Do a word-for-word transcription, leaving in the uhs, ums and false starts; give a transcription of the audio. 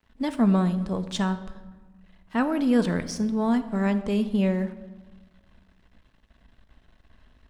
Never mind, old chap. How are the others, and why aren't they here?